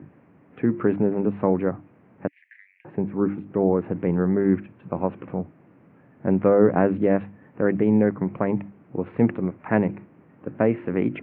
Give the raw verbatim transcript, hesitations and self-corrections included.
Two prisoners and a soldier had died since Rufus Dawes had been removed to the hospital, and though as yet there had been no complaint or symptom of panic, the face of each